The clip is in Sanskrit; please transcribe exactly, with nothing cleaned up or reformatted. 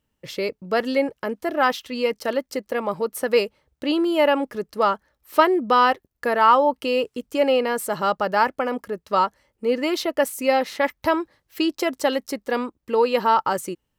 वर्षे बर्लिन् अन्ताराष्ट्रिय चलच्चित्र महोत्सवे प्रीमियरं कृत्वा फन् बार् कराओके इत्यनेन सह पदार्पणं कृत्वा निर्देशकस्य षष्ठं फीचर् चलच्चित्रं प्लोयः आसीत्।